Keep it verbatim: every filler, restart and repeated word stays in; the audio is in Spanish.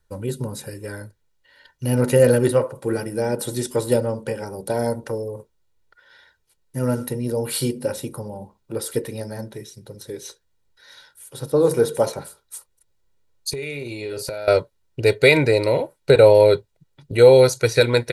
lo mismo, o sea, ya, ya no tiene la misma popularidad, sus discos ya no han pegado tanto, ya no han tenido un hit así como los que tenían antes, entonces, pues a todos les pasa. Sí, o sea, depende, ¿no? Pero yo especialmente